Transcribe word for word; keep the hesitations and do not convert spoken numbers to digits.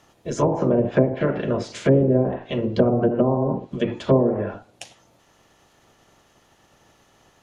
is also manufactured in Australia in Dandenong, Victoria.